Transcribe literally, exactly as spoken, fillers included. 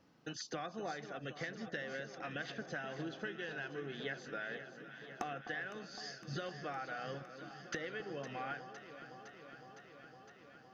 In Stars of Life are Mackenzie Davis, Amesh Patel, who was pretty good in that movie yesterday, uh, Daniel Zovato, David Wilmot,